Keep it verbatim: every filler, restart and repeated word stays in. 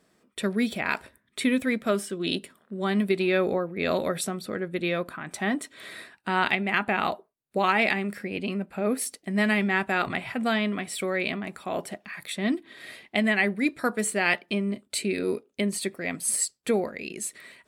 To recap, two to three posts a week, one video or reel or some sort of video content. Uh, I map out why I'm creating the post, and then I map out my headline, my story, and my call to action. And then I repurpose that into Instagram stories.